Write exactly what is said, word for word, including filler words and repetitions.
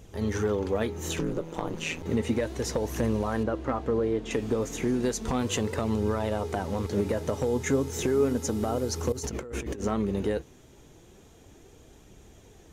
and drill right through the punch. And if you got this whole thing lined up properly, it should go through this punch and come right out that one. So we got the hole drilled through, and it's about as close to perfect as I'm gonna get.